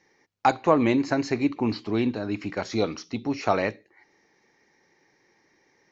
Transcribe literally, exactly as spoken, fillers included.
Actualment s'han seguit construint edificacions tipus xalet.